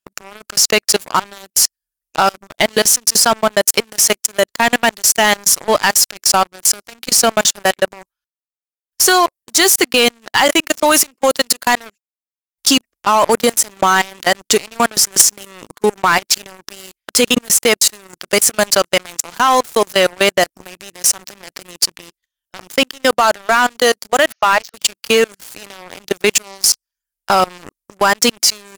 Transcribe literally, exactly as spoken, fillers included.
broader perspective on it, um, and listen to someone that's in the sector that kind of understands all aspects of it. So thank you so much for that, Lebo. So just again, I think it's always important to kind of keep our audience in mind, and to anyone who's listening who might, you know, be taking the step to the betterment of their mental health, or they're aware that maybe there's something that they need to be um, thinking about around it. What advice would you give, you know, individuals um, wanting to